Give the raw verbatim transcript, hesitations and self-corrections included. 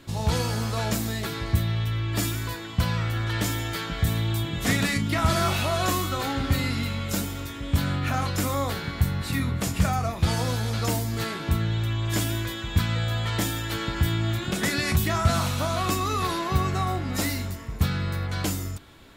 Hold on me. Really gotta hold on me. How come you gotta hold on me? Really gotta hold